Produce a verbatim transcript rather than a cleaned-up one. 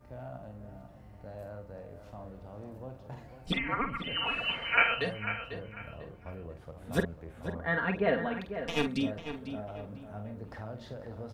and there they founded Hollywood. yeah. Yeah. Uh, Hollywood for fun before. And I get it, like I get it. But, um, I mean, the culture, it was